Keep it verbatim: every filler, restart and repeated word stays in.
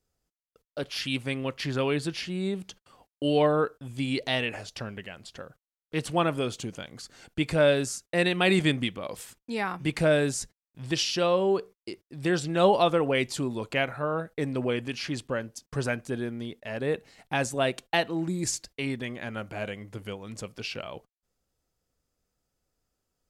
achieving what she's always achieved, or the edit has turned against her. It's one of those two things. Because, and it might even be both. Yeah. Because the show, there's no other way to look at her in the way that she's presented in the edit as like at least aiding and abetting the villains of the show.